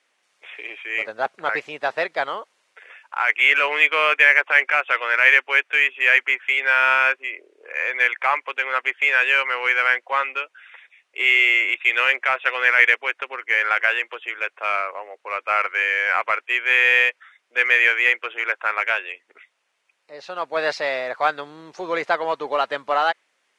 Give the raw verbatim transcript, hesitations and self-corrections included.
Sí, sí. Pues tendrás una aquí, piscinita cerca, ¿no? Aquí lo único, tienes que estar en casa con el aire puesto, y si hay piscinas, si en el campo tengo una piscina, yo me voy de vez en cuando, y, y si no en casa con el aire puesto, porque en la calle imposible estar, vamos, por la tarde, a partir de, de mediodía imposible estar en la calle. Eso no puede ser, Juan, un futbolista como tú, con la temporada